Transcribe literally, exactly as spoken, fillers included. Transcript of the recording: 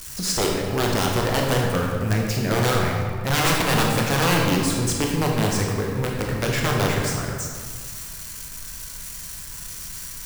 statement were adopted at Denver in nineteen oh nine, and are recommended for general use when speaking of music written with the conventional measure signs.